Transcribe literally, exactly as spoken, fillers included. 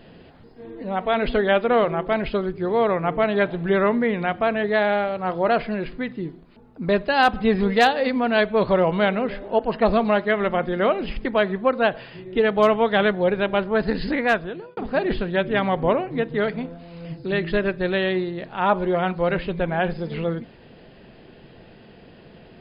Να πάνε στο γιατρό, να πάνε στο δικηγόρο, να πάνε για την πληρωμή, να πάνε για να αγοράσουν σπίτι. Μετά από τη δουλειά ήμουν υποχρεωμένος, όπως καθόμουν και έβλεπα τηλεόραση, χτύπαγα την πόρτα, κύριε μπορώ καλέ μπορείτε να μας βοηθήσετε κάτι. Λέω ευχαρίστως, γιατί άμα μπορώ, γιατί όχι. Λέει ξέρετε, λέει αύριο αν μπορέσετε να έρθετε στο